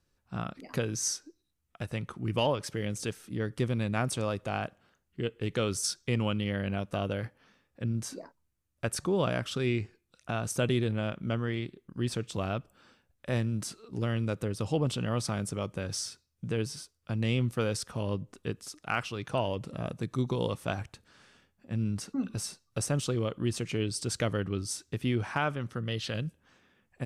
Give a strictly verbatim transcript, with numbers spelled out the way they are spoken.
Because uh, yeah. I think we've all experienced, if you're given an answer like that, it goes in one ear and out the other. And yeah. at school, I actually uh, studied in a memory research lab and learned that there's a whole bunch of neuroscience about this. There's a name for this called, it's actually called uh, the Google effect. And hmm. es- essentially what researchers discovered was if you have information